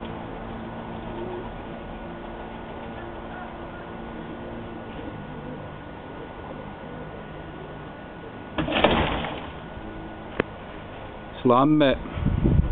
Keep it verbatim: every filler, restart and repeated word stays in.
Slamme